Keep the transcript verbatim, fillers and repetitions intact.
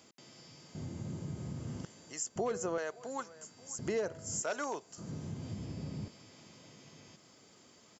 используя пульт сбер салют